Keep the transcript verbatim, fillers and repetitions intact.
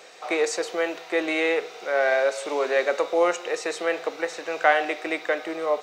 आपकी असेसमेंट के लिए शुरू हो जाएगा। तो post assessment complete kindly click continue